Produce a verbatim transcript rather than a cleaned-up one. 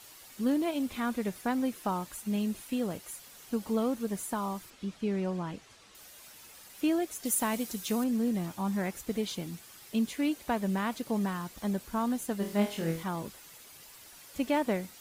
Luna encountered a friendly fox named Felix, who glowed with a soft, ethereal light. Felix decided to join Luna on her expedition, intrigued by the magical map and the promise of adventure it held. Together,